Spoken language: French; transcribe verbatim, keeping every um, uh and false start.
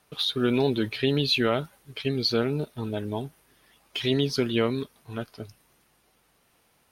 Sous le nom de Grimisuat, Grimseln en allemand, Grimizolium en latin.